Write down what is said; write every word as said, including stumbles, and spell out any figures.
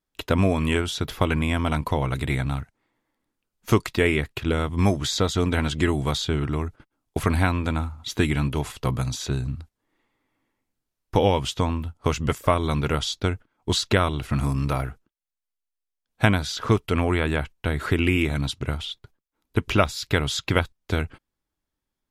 Äkta månljuset faller ner mellan kala grenar. Fuktiga eklöv mosas under hennes grova sulor och från händerna stiger en doft av bensin. På avstånd hörs befallande röster och skall från hundar. Hennes sjuttonåriga hjärta är gelé i hennes bröst. Det plaskar och skvätter